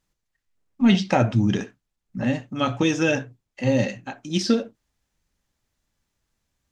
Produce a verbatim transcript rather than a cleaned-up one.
uma ditadura, né? Uma coisa é isso